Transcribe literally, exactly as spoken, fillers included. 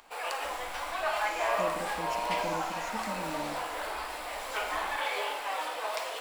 Добрый котик, который крушит онлайн.